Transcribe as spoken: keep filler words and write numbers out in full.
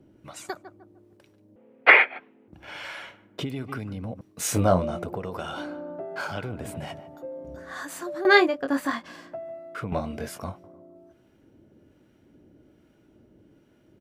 ます。桐生君にも素直なところがあるんですね。遊ばないでください。不満ですか？